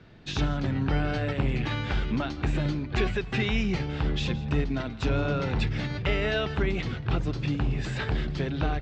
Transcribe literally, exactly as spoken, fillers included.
Shining bright, my eccentricity, she did not judge every puzzle piece, felt like